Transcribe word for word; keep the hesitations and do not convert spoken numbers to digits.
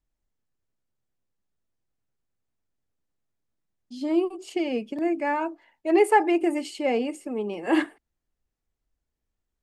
Gente, que legal. Eu nem sabia que existia isso, menina.